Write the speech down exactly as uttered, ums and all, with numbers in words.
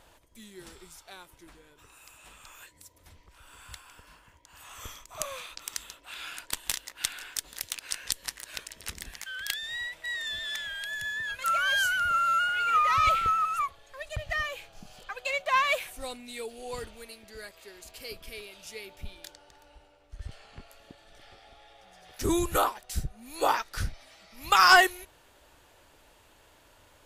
Fear is after them. From the award-winning directors K K and J P. Do not mock my